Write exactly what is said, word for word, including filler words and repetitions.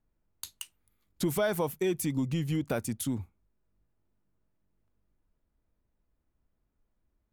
two-five of eighty go give you thirty-two.